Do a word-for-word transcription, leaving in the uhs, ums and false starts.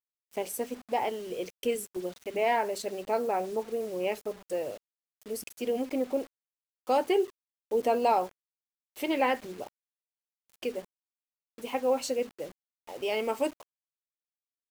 فلسفة بقى الكذب والخداع علشان يطلع المجرم وياخد فلوس كتير، وممكن يكون قاتل ويطلعه. فين العدل بقى كده؟ دي حاجة وحشة جدا. يعني المفروض